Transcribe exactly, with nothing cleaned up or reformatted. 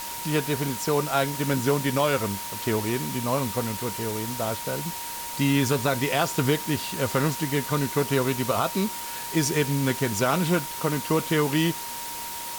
die Definition, Dimension die neueren Theorien, die neueren Konjunkturtheorien darstellen. Die sozusagen die erste wirklich äh, vernünftige Konjunkturtheorie, die wir hatten, ist eben eine keynesianische Konjunkturtheorie,